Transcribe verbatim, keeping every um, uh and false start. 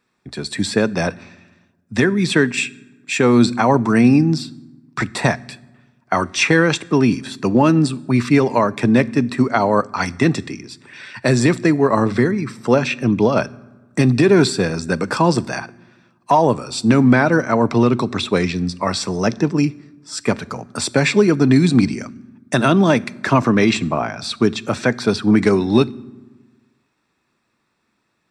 Scientists who said that their research shows our brains protect our cherished beliefs, the ones we feel are connected to our identities, as if they were our very flesh and blood. And Ditto says that because of that, all of us, no matter our political persuasions, are selectively skeptical, especially of the news media. And unlike confirmation bias, which affects us when we go look